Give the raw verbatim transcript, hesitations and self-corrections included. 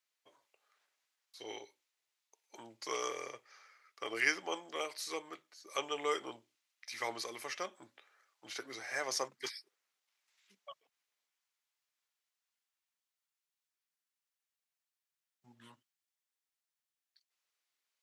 So, und, äh, dann redet man da zusammen mit anderen Leuten und die haben es alle verstanden. Und ich denke mir so: „Hä, was haben das?" Mhm.